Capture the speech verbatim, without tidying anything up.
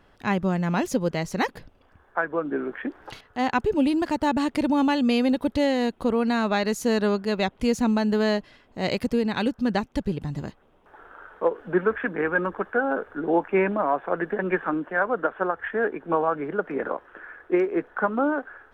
ආයුබෝවන් අමල්, සුබ උදෑසනක්. ආයුබෝවන් දිල්රුක්ෂි. අපි මුලින්ම කතා බහ කරමු අමල්, මේ වෙනකොට කොරෝනා වෛරස් රෝග ව්‍යාප්තිය සම්බන්ධව එකතු වෙන අලුත්ම දත්ත පිළිබඳව. ඔව් දිල්රුක්ෂි, මේ වෙනකොට ලෝකයේම ආසාදිතයන්ගේ සංඛ්‍යාව දසලක්ෂය ඉක්මවා ගිහිල්ලා තියෙනවා. ඒ එක්කම